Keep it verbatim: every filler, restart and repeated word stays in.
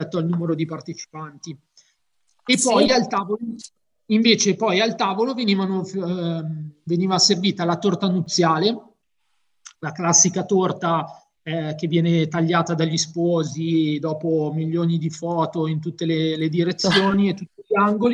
al numero di partecipanti. E poi sì. al tavolo, invece poi al tavolo venivano, eh, veniva servita la torta nuziale, la classica torta eh, che viene tagliata dagli sposi dopo milioni di foto in tutte le, le direzioni e tutti gli angoli,